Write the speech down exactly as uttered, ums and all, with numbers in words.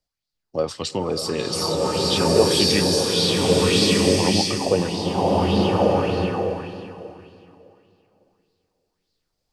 Ouais, franchement, ouais, c'est c j'adore ce duo. Vraiment incroyable.